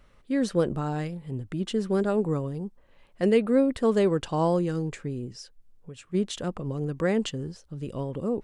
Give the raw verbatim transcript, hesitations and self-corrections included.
Years went by, and the beeches went on growing, and they grew till they were tall young trees, which reached up among the branches of the old oak.